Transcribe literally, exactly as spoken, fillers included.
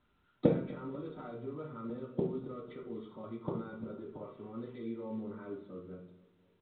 در کمال تعجب همه قول داد که عذرخواهی کند و دپارتمان A را منحل سازد.